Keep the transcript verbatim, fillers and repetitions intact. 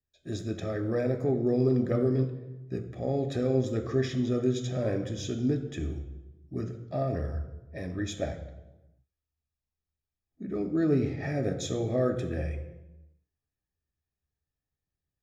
is the tyrannical Roman government that Paul tells the Christians of his time to submit to with honor and respect. We don't really have it so hard today.